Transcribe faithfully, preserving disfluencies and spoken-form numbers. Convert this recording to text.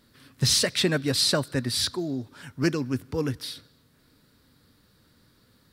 The section of yourself that is school riddled with bullets.